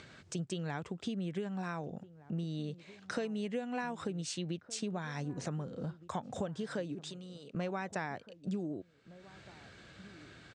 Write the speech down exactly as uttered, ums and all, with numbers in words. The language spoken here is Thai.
จริงๆแล้วทุกที่มีเรื่องเล่ามีเคยมีเรื่องเล่าเคยมีชีวิตชีวาอยู่เสมอของคนที่เคยอยู่ที่นี่ไม่ว่าจะอยู่